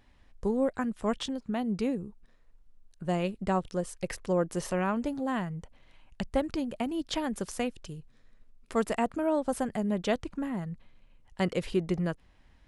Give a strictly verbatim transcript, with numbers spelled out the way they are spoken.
Poor unfortunate men do. They doubtless explored the surrounding land, attempting any chance of safety, for the admiral was an energetic man, and if he did not